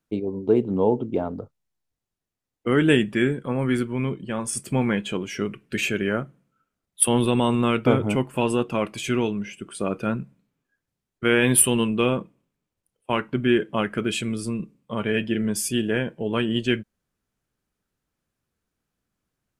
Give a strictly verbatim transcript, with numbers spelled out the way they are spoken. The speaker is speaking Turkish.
yolundaydı. Ne oldu bir anda? Öyleydi ama biz bunu yansıtmamaya çalışıyorduk dışarıya. Son Hı zamanlarda hı. çok fazla tartışır olmuştuk zaten. Ve en sonunda farklı bir arkadaşımızın araya girmesiyle olay iyice